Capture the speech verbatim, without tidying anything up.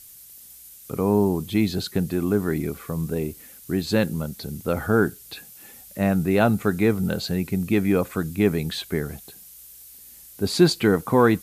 But oh, Jesus can deliver you from the resentment and the hurt and the unforgiveness, and he can give you a forgiving spirit. The sister of Corrie